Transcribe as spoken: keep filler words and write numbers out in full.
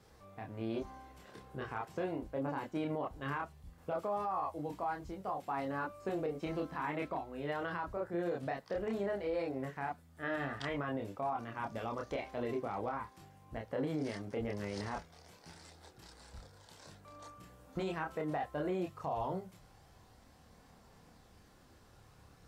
แบบนี้นะครับซึ่งเป็นภาษาจีนหมดนะครับแล้วก็อุปกรณ์ชิ้นต่อไปนะครับซึ่งเป็นชิ้นสุดท้ายในกล่องนี้แล้วนะครับก็คือแบตเตอรี่นั่นเองนะครับอ่าให้มาหนึ่งก้อนนะครับเดี๋ยวเรามาแกะกันเลยดีกว่าว่าแบตเตอรี่เนี่ยมันเป็นยังไงนะครับนี่ครับเป็นแบตเตอรี่ของ